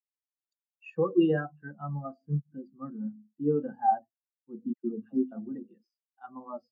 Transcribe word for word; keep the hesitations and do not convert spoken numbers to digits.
Shortly after Amalasuntha's murder, Theodahad would be replaced by Witigis. Amalasuntha